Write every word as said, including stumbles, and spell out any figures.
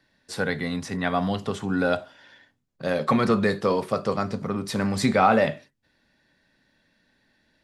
professore che insegnava molto sul, eh, come ti ho detto, ho fatto canto e produzione musicale